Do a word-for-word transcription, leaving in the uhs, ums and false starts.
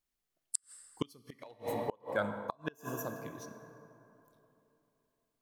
Kurz und Pick auch noch vom Podcast. Dann wäre es interessant gewesen.